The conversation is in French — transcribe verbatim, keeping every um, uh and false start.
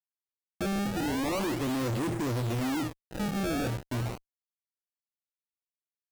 Moi, je me référerai